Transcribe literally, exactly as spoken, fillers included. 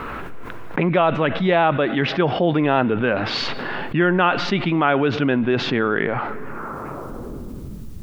And God's like, yeah, but you're still holding on to this. You're not seeking my wisdom in this area.